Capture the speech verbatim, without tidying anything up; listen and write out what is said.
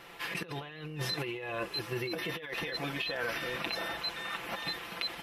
The lens, the uh, the, the okay, Derek, here, move your shadow, please.